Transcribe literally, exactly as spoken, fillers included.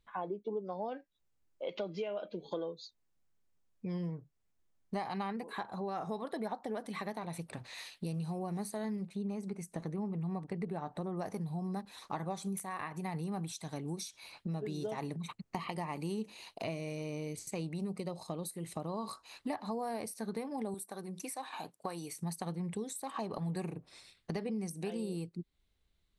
عليه طول النهار تضييع وقت وخلاص. امم لا انا عندك حق، هو هو برضه بيعطل وقت الحاجات على فكره. يعني هو مثلا في ناس بتستخدمهم ان هم بجد بيعطلوا الوقت، ان هم اربعة وعشرين ساعه قاعدين عليه ما بيشتغلوش، ما بالظبط. بيتعلموش حتى حاجه عليه، آه سايبينه كده وخلاص للفراغ. لا هو استخدامه لو استخدمتيه صح كويس، ما استخدمتوش صح هيبقى مضر. فده بالنسبه ايوه، لي